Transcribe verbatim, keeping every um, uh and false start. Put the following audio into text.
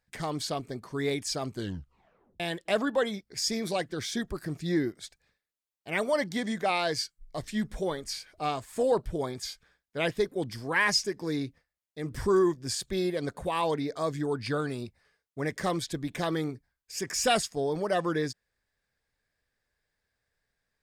become something, create something. And everybody seems like they're super confused. And I want to give you guys a few points, uh, four points that I think will drastically improve the speed and the quality of your journey when it comes to becoming successful in whatever it is.